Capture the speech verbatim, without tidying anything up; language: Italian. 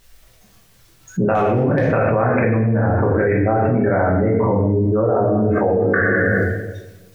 L'album è stato anche nominato per il Latin Grammy come miglior album folk.